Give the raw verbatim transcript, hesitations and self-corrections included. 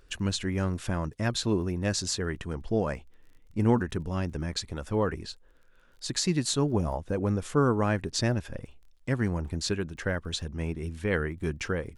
which Mister Young found absolutely necessary to employ in order to blind the Mexican authorities, succeeded so well that when the fur arrived at Santa Fe, everyone considered the trappers had made a very good trade.